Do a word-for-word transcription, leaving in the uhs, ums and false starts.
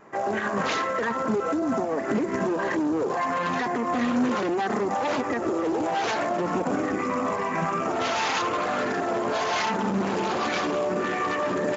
Wow, transmitiendo desde Hanoi, capital de la República Socialista de Vietnam.